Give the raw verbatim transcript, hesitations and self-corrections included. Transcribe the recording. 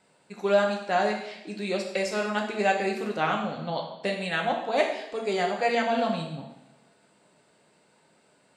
círculo de amistades y tú y yo, eso era una actividad que disfrutábamos. No, terminamos pues porque ya no queríamos lo mismo.